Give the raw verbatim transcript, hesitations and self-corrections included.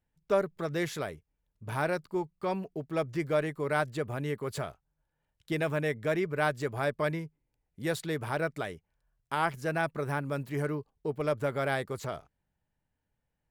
उत्तर प्रदेशलाई भारतको कम उपलब्धि गरेको राज्य भनिएको छ किनभने गरिब राज्य भए पनि यसले भारतलाई आठजना प्रधानमन्त्रीहरू उपलब्ध गराएको छ।